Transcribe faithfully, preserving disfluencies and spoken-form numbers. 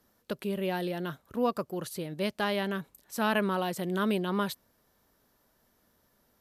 kirjailijana, ruokakurssien vetäjänä, saaremaalaisen Nami Namast